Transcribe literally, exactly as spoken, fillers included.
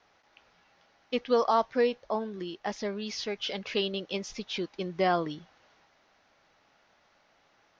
It will operate only as a research and training institute in Delhi.